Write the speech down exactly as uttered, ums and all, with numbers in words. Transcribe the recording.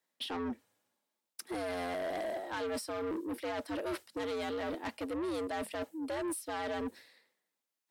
som eh, Alvesson och flera tar upp när det gäller akademin, därför att den sfären